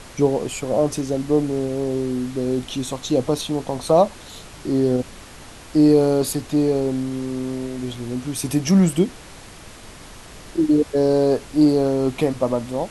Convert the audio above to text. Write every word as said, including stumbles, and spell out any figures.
sur, sur un de ses albums euh, bah, qui est sorti il n'y a pas si longtemps que ça. Et, euh, et euh, c'était. Euh, je l'ai même plus. C'était Julius deux. Et, euh, et euh, quand même pas mal dedans.